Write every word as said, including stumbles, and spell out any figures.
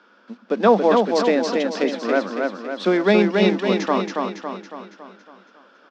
But no horse could stand such a pace forever, so he reined into a trot.